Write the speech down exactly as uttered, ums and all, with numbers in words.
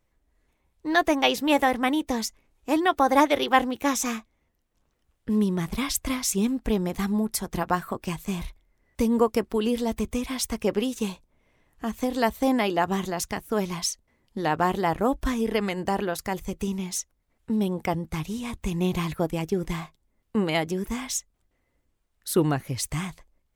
No tengáis miedo, hermanitos. Él no podrá derribar mi casa. Mi madrastra siempre me da mucho trabajo que hacer. Tengo que pulir la tetera hasta que brille, hacer la cena y lavar las cazuelas, lavar la ropa y remendar los calcetines. Me encantaría tener algo de ayuda. ¿Me ayudas? Su Majestad,